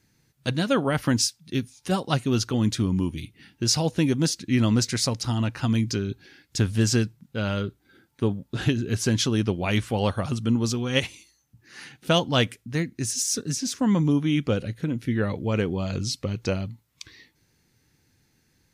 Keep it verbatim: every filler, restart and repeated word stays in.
Another reference, it felt like it was going to a movie. This whole thing of Mister you know, Mister Sultana coming to to visit uh, the essentially the wife while her husband was away. Felt like there is this, is this from a movie, but I couldn't figure out what it was. But uh,